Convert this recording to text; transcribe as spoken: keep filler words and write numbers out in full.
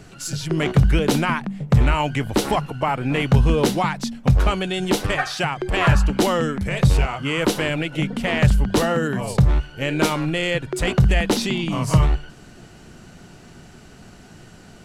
Since you make a good knot, and I don't give a fuck about a neighborhood watch. I'm coming in your pet shop, pass the word. Pet shop? Yeah, fam, they get cash for birds. Oh. And I'm there to take that cheese. Uh-huh.